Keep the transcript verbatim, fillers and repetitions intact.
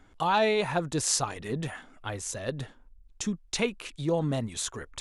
I have decided, I said, to take your manuscript.